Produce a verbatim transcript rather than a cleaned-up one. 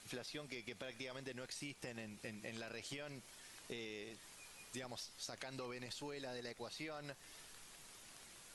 inflación que, que prácticamente no existen en, en, en la región, eh, digamos, sacando Venezuela de la ecuación.